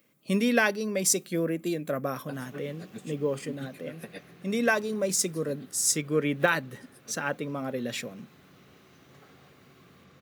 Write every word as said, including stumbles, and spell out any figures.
Hindi laging may security yung trabaho natin, negosyo natin. Hindi laging may sigura- seguridad sa ating mga relasyon.